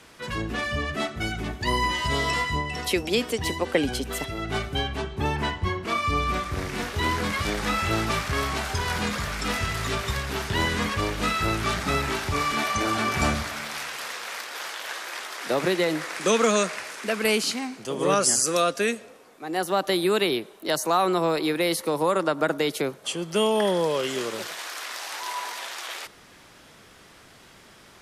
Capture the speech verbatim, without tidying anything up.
Чи вб'ється, чи покалічиться. Добрий день. Доброго. Добрий ще. Доброго Вас дня. Звати? Мене звати Юрій. Я славного єврейського города Бердичів. Чудово, Юра.